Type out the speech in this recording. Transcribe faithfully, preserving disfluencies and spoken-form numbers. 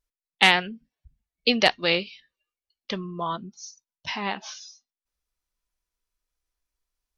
And in that way, the months pass.